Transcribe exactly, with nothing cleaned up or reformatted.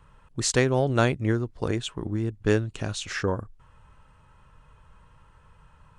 We stayed all night near the place where we had been cast ashore.